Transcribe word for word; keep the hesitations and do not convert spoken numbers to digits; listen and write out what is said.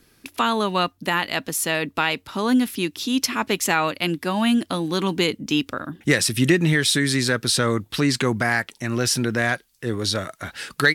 follow up that episode by pulling a few key topics out and going a little bit deeper. Yes, if you didn't hear Susie's episode, please go back and listen to that. It was a, a great